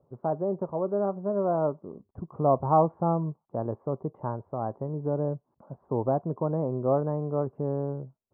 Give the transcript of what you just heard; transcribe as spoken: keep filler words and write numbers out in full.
فضای انتخابات داره حرف میزنه و تو کلاب هاوس هم جلسات چند ساعته میذاره، صحبت میکنه انگار نه انگار که